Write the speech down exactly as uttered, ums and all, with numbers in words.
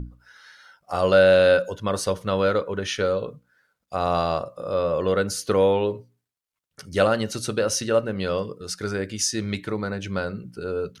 ale Otmar Szafnauer odešel a uh, Lorenz Stroll dělá něco, co by asi dělat neměl, skrze jakýsi mikromanagement, uh,